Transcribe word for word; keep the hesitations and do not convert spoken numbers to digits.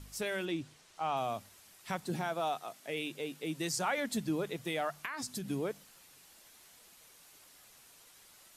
necessarily uh, have to have a, a, a, a desire to do it if they are asked to do it.